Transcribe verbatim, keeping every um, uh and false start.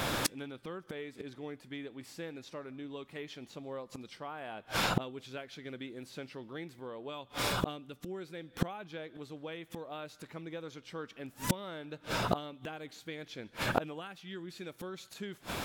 And then the third phase is going to be that we send and start a new location somewhere else in the Triad, uh, which is actually going to be in central Greensboro. Well, um, the For His Name Project was a way for us to come together as a church and fund um, that expansion. In the last year, we've seen the first two